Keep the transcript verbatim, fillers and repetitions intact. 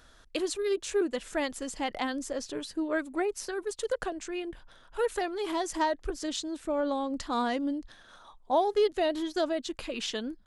It is really true that Frances had ancestors who were of great service to the country, and her family has had positions for a long time, and all the advantages of education.